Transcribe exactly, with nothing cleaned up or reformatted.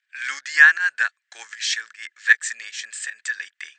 ꯂꯨꯙꯤꯌꯥꯅꯥꯗ ꯀꯣꯚꯤꯁꯤꯜꯒꯤ vaccination centre ꯂꯩꯇꯦ꯫